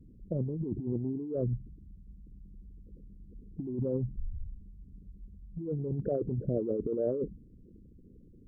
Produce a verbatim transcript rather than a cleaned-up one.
ตอนนี้อยู่ที่วันนี้หรือยังรู้ไหมเรื่องนั้นกลายเป็นข่าวใหญ่ไปแล้ว